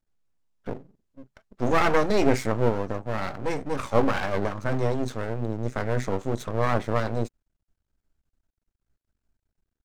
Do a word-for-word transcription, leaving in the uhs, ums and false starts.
不过按照那个时候的话，那那好买，两三年一存，你你反正首付存个二十万，那